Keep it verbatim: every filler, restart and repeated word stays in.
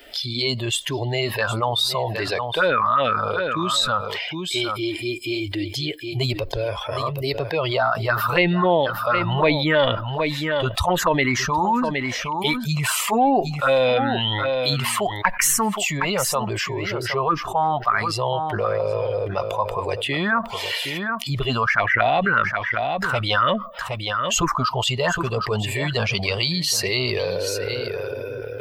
qui est de se tourner vers l'ensemble des acteurs, hein, euh, tous, hein, tous et, et, et, et de dire n'ayez pas peur, hein, n'ayez pas peur. Il y a, il y a vraiment un moyen, moyen de transformer les choses, les choses et il faut, il faut, euh, il faut accentuer un certain nombre de choses. Je, je reprends par exemple euh, ma propre voiture, hybride rechargeable, rechargeable, très bien, très bien. Sauf que je considère que d'un point de vue d'ingénierie, c'est euh,